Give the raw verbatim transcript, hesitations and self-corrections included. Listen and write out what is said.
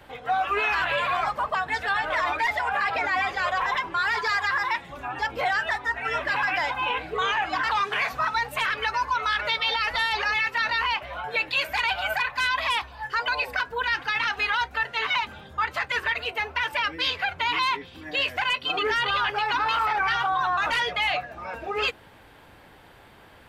लोगों को कांग्रेस के अंदर से उठा के लाया जा रहा है, मारा जा रहा है। जब घेराव था तब पुलिस कहाँ गए? कांग्रेस भवन से हम लोगों को मारते हुए लाया जा रहा है। ये किस तरह की सरकार है? हम लोग इसका पूरा कड़ा विरोध करते हैं और छत्तीसगढ़ की जनता से अपील करते हैं कि इस तरह की निकारी और निकम्मी सरकार को बदल दे।